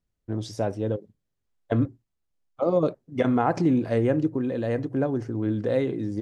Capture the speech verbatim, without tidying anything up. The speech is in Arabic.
نص ساعه زياده. جم- اه جمعت لي الايام دي كلها، الايام دي كلها والف- والدقايق